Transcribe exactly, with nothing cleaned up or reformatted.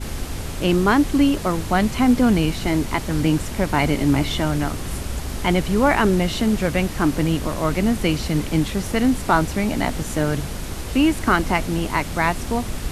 a monthly or one-time donation at the links provided in my show notes. And if you are a mission-driven company or organization interested in sponsoring an episode, please contact me at gradschool